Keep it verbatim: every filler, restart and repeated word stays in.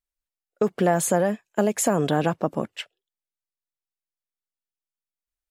Uppläsare Alexandra Rappaport.